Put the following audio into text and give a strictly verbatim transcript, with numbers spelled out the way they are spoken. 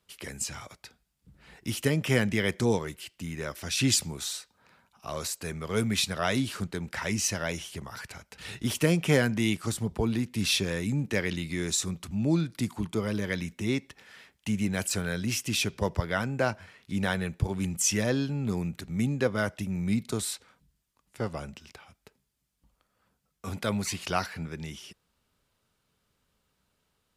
Gänsehaut. Ich denke an die Rhetorik, die der Faschismus aus dem Römischen Reich und dem Kaiserreich gemacht hat. Ich denke an die kosmopolitische, interreligiöse und multikulturelle Realität, die die nationalistische Propaganda in einen provinziellen und minderwertigen Mythos verwandelt hat. Und da muss ich lachen, wenn ich